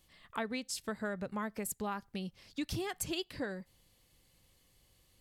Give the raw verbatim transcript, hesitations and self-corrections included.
I reached for her, but Marcus blocked me. You can't take her.